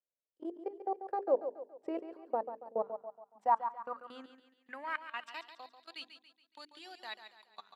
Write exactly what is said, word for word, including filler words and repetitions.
ᱡᱟᱦᱟᱸ ᱫᱚ ᱤᱧ ᱱᱚᱣᱟ ᱟᱡᱷᱟᱴ ᱚᱠᱛᱚ ᱨᱤᱧ ᱯᱟᱹᱛᱭᱟᱹᱣ ᱫᱟᱲᱮ ᱟᱠᱚᱣᱟ।